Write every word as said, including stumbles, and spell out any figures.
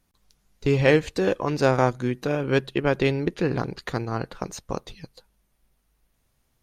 Die Hälfte unserer Güter wird über den Mittellandkanal transportiert.